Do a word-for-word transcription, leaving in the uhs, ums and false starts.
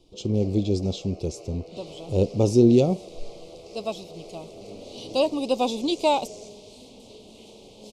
Zobaczymy, jak wyjdzie z naszym testem. Dobrze. Bazylia? Do warzywnika. To jak mówię, do warzywnika.